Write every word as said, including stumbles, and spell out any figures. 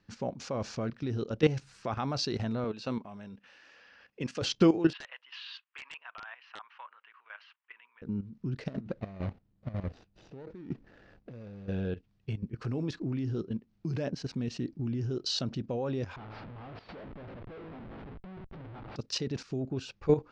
form for folkelighed, og det for ham at se handler jo ligesom om en, en forståelse af de spændinger, der er i samfundet. Det kunne være spænding mellem udkant og, og storby, øh, en økonomisk ulighed, en uddannelsesmæssig ulighed, som de borgerlige har meget svært ved at forholde sig. Så tæt et fokus på